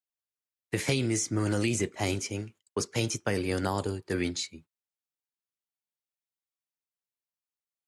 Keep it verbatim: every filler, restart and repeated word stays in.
The famous Mona Lisa painting was painted by Leonardo da Vinci.